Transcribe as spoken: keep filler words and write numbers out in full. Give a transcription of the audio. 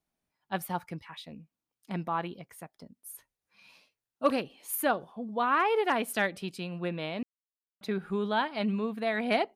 of self-compassion and body acceptance. Okay, so why did I start teaching women to hula and move their hips?